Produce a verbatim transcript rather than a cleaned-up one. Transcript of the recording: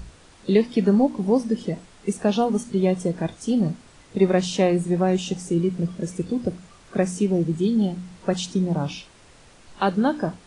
Легкий дымок в воздухе искажал восприятие картины, превращая извивающихся элитных проституток в красивое видение, почти мираж. Однако,